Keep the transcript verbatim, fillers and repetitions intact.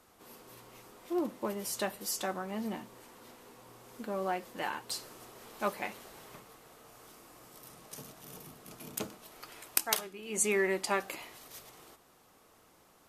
Oh boy, this stuff is stubborn, isn't it? Go like that. Okay. Probably be easier to tuck